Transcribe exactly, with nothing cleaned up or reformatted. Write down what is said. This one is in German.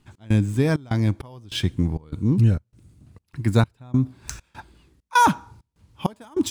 eine sehr lange Pause schicken wollten, ja. gesagt haben, ah, heute Abend